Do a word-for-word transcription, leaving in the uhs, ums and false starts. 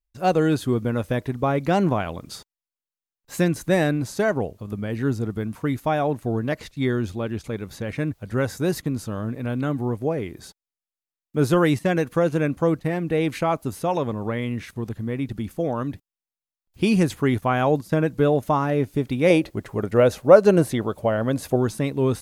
others who have been affected by gun violence. Since then, several of the measures that have been pre-filed for next year's legislative session address this concern in a number of ways. Missouri Senate President Pro Tem Dave Schatz of Sullivan arranged for the committee to be formed. He has pre-filed Senate Bill five fifty-eight, which would address residency requirements for Saint Louis